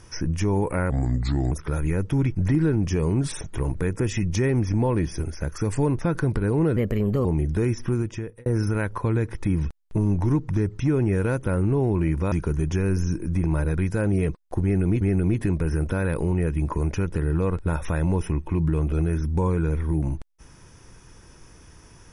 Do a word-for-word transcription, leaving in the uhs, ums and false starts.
Joe Armond Jones, claviaturi, Dylan Jones, trompetă și James Mollison, saxofon, fac împreună de prin două mii doisprezece Ezra Collective, un grup de pionierat al noului muzică de jazz din Marea Britanie, cum e numit, e numit în prezentarea uneia din concertele lor la faimosul club londonez Boiler Room.